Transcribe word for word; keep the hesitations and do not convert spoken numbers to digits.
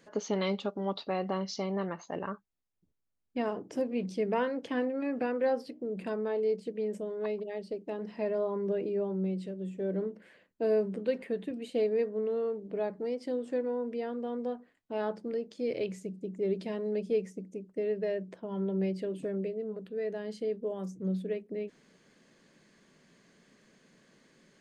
Seni en çok motive eden şey ne mesela? Ya tabii ki ben kendimi ben birazcık mükemmeliyetçi bir insanım ve gerçekten her alanda iyi olmaya çalışıyorum. Ee, bu da kötü bir şey ve bunu bırakmaya çalışıyorum ama bir yandan da hayatımdaki eksiklikleri, kendimdeki eksiklikleri de tamamlamaya çalışıyorum. Beni motive eden şey bu aslında sürekli